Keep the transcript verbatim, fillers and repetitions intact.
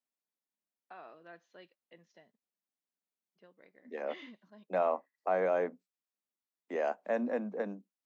Oh, that's, like, instant deal breaker. Yeah. Like No, I I Yeah, and and and